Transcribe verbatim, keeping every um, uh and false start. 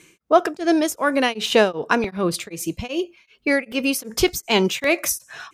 Welcome to the Misorganized Show. I'm your host, Tracy Pay, here to give you some tips and tricks